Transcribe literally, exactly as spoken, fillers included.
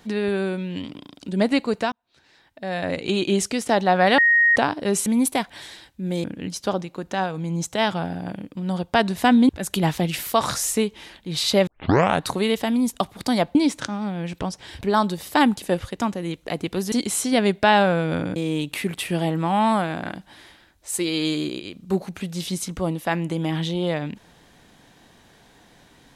de, de mettre des quotas. Euh, et, et est-ce que ça a de la valeur ? Euh, c'est le ministère. Mais l'histoire des quotas au ministère, euh, on n'aurait pas de femmes ministres parce qu'il a fallu forcer les chefs à trouver des femmes ministres. Or, pourtant, il y a ministres, hein, je pense, plein de femmes qui peuvent prétendre à des, à des postes. De... S'il n'y avait pas... Euh, et culturellement, euh, c'est beaucoup plus difficile pour une femme d'émerger... Euh,